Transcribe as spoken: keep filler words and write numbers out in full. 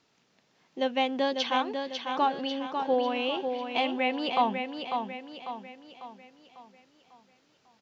Lavender Chang, Godwin Koay and Remy Ong